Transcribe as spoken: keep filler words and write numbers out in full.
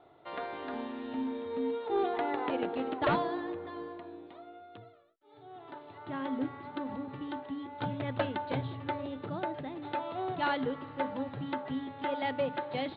क्या लुत्फ हो पी पी के लबे चश्मे कौसर, क्या लुत्फ हो पी पी के लबे चश्मे